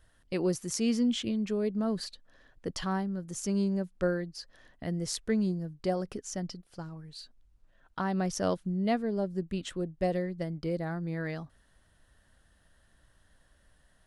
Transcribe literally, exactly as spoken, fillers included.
It was the season she enjoyed most, the time of the singing of birds and the springing of delicate-scented flowers. I myself never loved the beechwood better than did our Muriel.